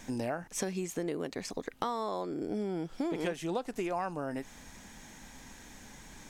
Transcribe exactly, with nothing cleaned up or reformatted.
in there. So he's the new Winter Soldier. Oh, mm-hmm. Because you look at the armor and it